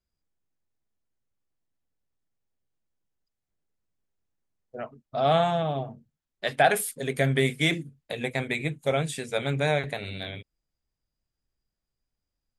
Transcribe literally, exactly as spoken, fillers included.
اه، انت عارف اللي كان بيجيب اللي كان بيجيب كرانش زمان ده كان